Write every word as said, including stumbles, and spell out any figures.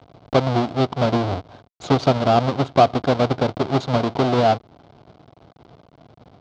बनी हुई एक मणि है। सो संग्राम में उस पापी का वध करके उस मणि को ले आ